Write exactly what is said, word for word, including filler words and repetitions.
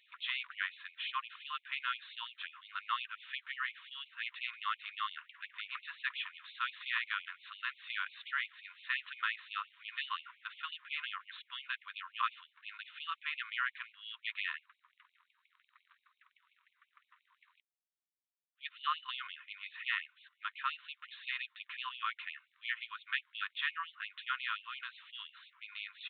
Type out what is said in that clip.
Jason shot a Filipino soldier on the night of February fourth, eighteen ninety-nine, at the intersection of Sosiego and Silencio streets in Santa Mesa, Manila. The Filipino responded with a rifle, and the Philippine-American War began. With La Loma in his hands, McCarthy proceeded to Caloocan, where he was met by General Antonio Ona's force. In the ensuing